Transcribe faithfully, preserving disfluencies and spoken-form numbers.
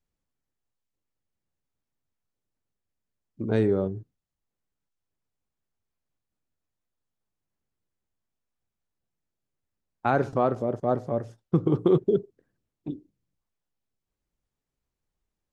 ايوه. عارف عارف عارف عارف عارف.